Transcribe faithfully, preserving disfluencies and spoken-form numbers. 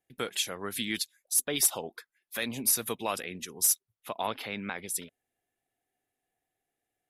Butcher reviewed "Space Hulk: Vengeance of the Blood Angels" for Arcane magazine.